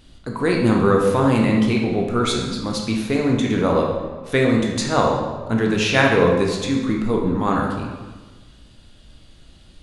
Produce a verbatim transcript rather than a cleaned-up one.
A great number of fine and capable persons must be failing to develop, failing to tell, under the shadow of this too prepotent monarchy.